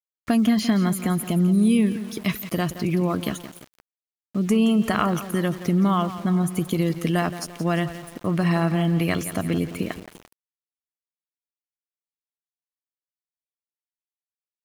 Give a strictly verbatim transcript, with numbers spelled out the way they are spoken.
Den kan kännas ganska mjuk efter att du yogat. Och det är inte alltid optimalt när man sticker ut i löpspåret och behöver en del stabilitet.